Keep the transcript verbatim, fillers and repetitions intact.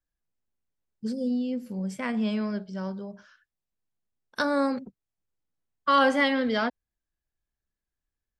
不是衣服，夏天用的比较多。嗯，哦，夏天用的比较